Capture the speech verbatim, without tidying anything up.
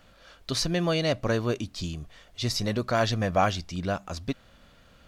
To se mimo jiné projevuje i tím, že si nedokážeme vážit jídla a zbyt